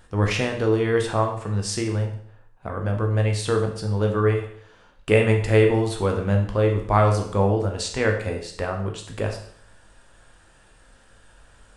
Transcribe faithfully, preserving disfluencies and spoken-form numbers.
There were chandeliers hung from the ceiling. I remember many servants in livery, gaming tables where the men played with piles of gold, and a staircase down which the guests